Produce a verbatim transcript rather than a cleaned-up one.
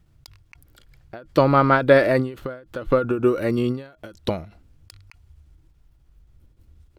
Etɔ mama ɖe enyi ƒe teƒe ɖoɖo enyi nye etɔ̃.